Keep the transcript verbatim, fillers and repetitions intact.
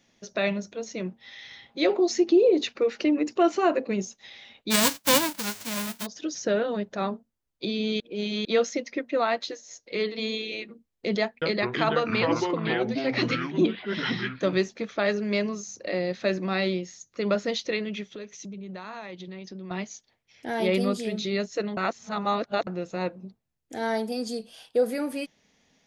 as pernas pra cima. E eu consegui, tipo, eu fiquei muito passada com isso. E aos poucos, assim, é uma construção e tal. E, e, e eu sinto que o Pilates, ele, ele, ele acaba menos comigo do que a academia. Talvez porque faz menos, é, faz mais... Tem bastante treino de flexibilidade, né, e tudo mais. Ah, e aí no outro entendi. dia você não passa mal nada, sabe? Ah, entendi. Eu vi um vídeo